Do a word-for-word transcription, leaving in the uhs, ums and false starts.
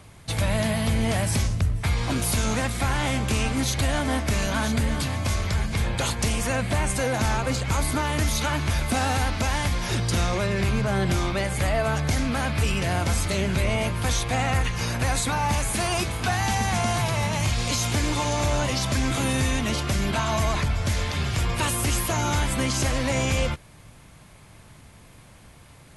Und zu der feinen Gegenstürme gerannt. Doch diese Weste hab ich aus meinem Schrank verbannt. Traue lieber nur mir selber immer wieder, was den Weg versperrt, der schmeiß ich weg. Ich bin rot, ich bin grün, ich bin blau, was ich sonst nicht erlebe.